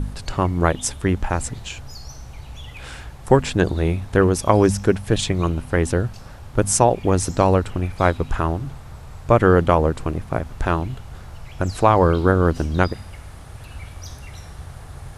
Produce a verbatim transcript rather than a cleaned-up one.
to Tom Wright's free passage. Fortunately, there was always good fishing on the Fraser, but salt was a dollar twenty-five a pound, butter a dollar twenty-five a pound, and flour rarer than nugget.